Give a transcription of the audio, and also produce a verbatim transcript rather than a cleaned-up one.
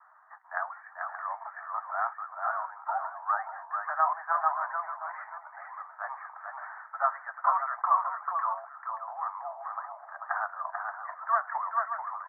Now it's now dropped to a thousand down in both race, set out on his own original mission, the mission of vengeance. But as he gets closer and closer, goals, more and more fail to add up. It's directorial, directorial.